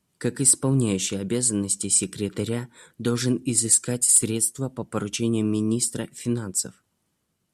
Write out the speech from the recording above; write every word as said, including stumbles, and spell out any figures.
как исполняющий обязанности Секретаря должен изыскать средства по поручению министра финансов.